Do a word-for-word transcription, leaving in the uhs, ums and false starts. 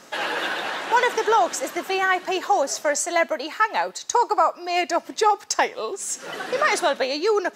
One of the blokes is the V I P host for a celebrity hangout. Talk about made-up job titles. He might as well be a unipod.